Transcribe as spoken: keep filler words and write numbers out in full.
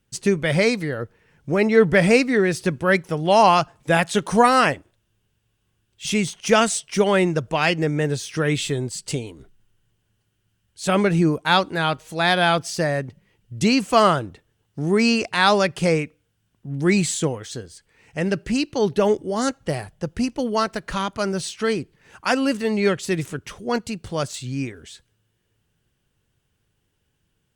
to behavior. When your behavior is to break the law, that's a crime. She's just joined the Biden administration's team. Somebody who out and out, flat out said, defund, reallocate resources. And the people don't want that. The people want the cop on the street. I lived in New York City for twenty plus years.